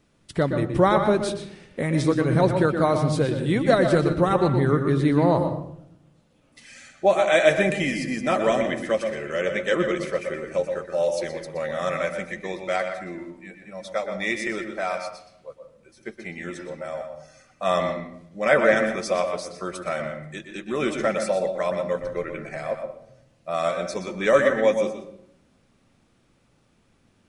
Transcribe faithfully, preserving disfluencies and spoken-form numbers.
company profits, and he's looking at healthcare costs and says, you guys are the problem here. Is he wrong? Well, I, I think he's he's not wrong to be frustrated, right? I think everybody's frustrated with healthcare policy and what's going on, and I think it goes back to, you know, Scott, when the A C A was passed, what, it's fifteen years ago now, um, when I ran for this office the first time, it, it really was trying to solve a problem that North Dakota didn't have. Uh, and so the, the argument was that